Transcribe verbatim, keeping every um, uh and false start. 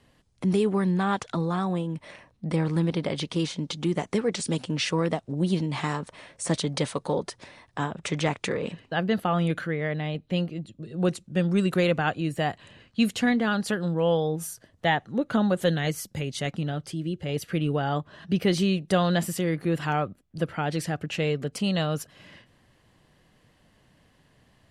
And they were not allowing their limited education to do that. They were just making sure that we didn't have such a difficult uh, trajectory. I've been following your career, and I think it, what's been really great about you is that you've turned down certain roles that would come with a nice paycheck. You know, T V pays pretty well because you don't necessarily agree with how the projects have portrayed Latinos.